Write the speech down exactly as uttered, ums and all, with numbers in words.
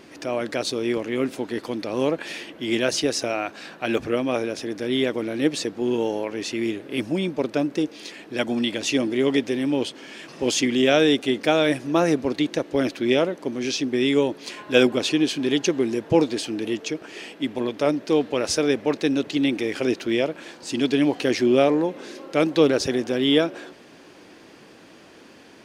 Estaba el caso de Diego Riolfo, que es contador, y gracias a, a los programas de la Secretaría con la ANEP se pudo recibir. Es muy importante la comunicación. Creo que tenemos posibilidad de que cada vez más deportistas puedan estudiar. Como yo siempre digo, la educación es un derecho, pero el deporte es un derecho, y por lo tanto, por hacer deporte no tienen que dejar de estudiar, sino tenemos que ayudarlo, tanto de la Secretaría